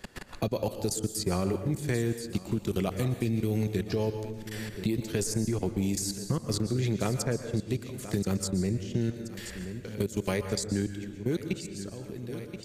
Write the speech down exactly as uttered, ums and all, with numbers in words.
aber auch das soziale Umfeld, die kulturelle Einbindung, der Job, die Interessen, die Hobbys. Ne? Also wirklich einen ganzheitlichen Blick auf den ganzen Menschen, äh, soweit das nötig und möglich ist.